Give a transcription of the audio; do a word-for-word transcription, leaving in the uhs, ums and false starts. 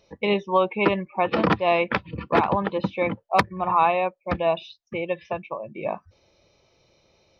It is located in present-day Ratlam district of Madhya Pradesh, state of central India.